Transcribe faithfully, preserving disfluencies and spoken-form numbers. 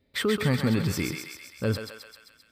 sexually transmitted disease that is